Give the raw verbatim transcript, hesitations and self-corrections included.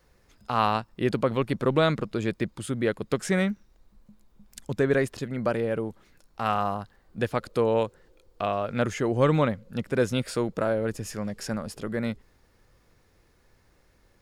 A je to pak velký problém, protože ty působí jako toxiny, otevírají střevní bariéru a de facto a narušují hormony. Některé z nich jsou právě velice silné xenoestrogeny.